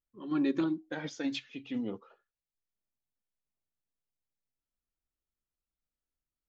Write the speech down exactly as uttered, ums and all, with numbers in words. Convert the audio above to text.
Ama neden dersen hiçbir fikrim yok.